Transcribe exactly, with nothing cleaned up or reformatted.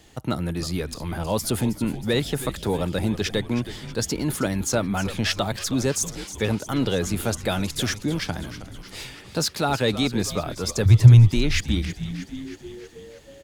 Daten analysiert, um herauszufinden, welche Faktoren dahinter stecken, dass die Influenza manchen stark zusetzt, während andere sie fast gar nicht zu spüren scheinen. Das klare Ergebnis war, dass der Vitamin-D-Spiegel